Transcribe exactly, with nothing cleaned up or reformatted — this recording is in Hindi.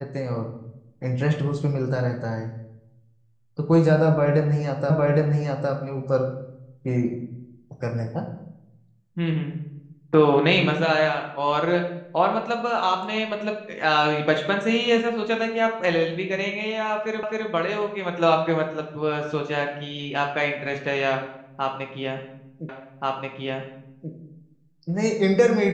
रहते हैं और इंटरेस्ट भी उसमें मिलता रहता है। तो कोई ज्यादा बर्डन नहीं आता बर्डन नहीं आता अपने ऊपर कि करने का। हम्म हम्म। तो नहीं, मजा आया। और और मतलब आपने मतलब आ, बचपन से ही ऐसा सोचा था कि आप एल एल बी करेंगे, या फिर फिर बड़े होके मतलब आपके मतलब आ, सोचा कि आपका इंटरेस्ट है, या आपने किया आपने किया नहीं, इंटरमीडिएट